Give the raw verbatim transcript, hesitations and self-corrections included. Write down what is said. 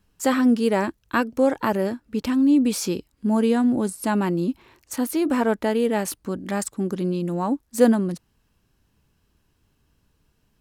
जाहांगीरआ आकबर आरो बिथांनि बिसि मरियम उज जामानी, सासे भारतारि राजपुत राजखुंग्रिनि न'आव जोनोम मोन।